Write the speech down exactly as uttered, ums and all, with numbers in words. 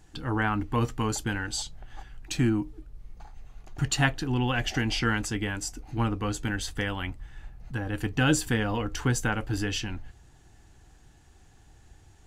around both bow spinners to protect a little extra insurance against one of the bow spinners failing. That if it does fail or twist out of position,